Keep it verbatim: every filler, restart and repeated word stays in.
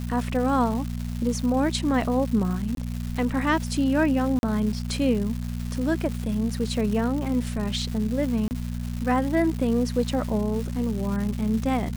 After all, it is more to my old mind, and perhaps to your young mind too, to look at things which are young and fresh and living, rather than things which are old and worn and dead.